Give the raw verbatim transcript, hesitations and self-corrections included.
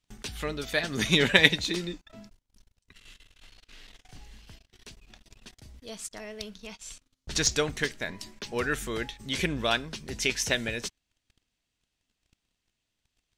from the family, right, Genie? Yes, darling, yes. Just don't cook then. Order food. You can run. It takes ten minutes.